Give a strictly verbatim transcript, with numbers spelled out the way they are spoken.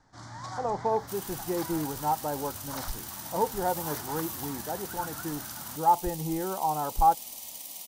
Hello folks, this is J B with Not Thy Works Ministry. I hope you're having a great week. I just wanted to drop in here on our podcast